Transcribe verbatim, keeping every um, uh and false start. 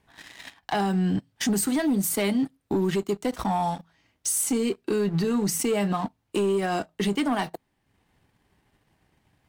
Euh, je me souviens d'une scène où j'étais peut-être en C E deux ou C M un et euh, j'étais dans la